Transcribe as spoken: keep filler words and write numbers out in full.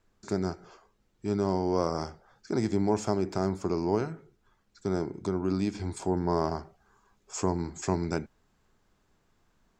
It's gonna, you know, uh, it's gonna give you more family time for the lawyer. It's gonna gonna relieve him from uh, from from that